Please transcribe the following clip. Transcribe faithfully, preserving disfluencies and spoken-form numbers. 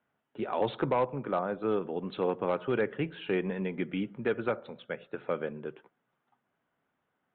Die ausgebauten Gleise wurden zur Reparatur der Kriegsschäden in den Gebieten der Besatzungsmächte verwendet.